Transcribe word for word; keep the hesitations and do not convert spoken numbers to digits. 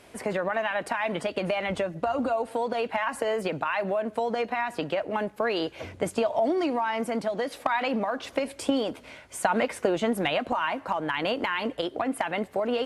Because you're running out of time to take advantage of BOGO full-day passes. You buy one full-day pass, you get one free. This deal only runs until this Friday, March fifteenth. Some exclusions may apply. Call nine eight nine, eight one seven, four eight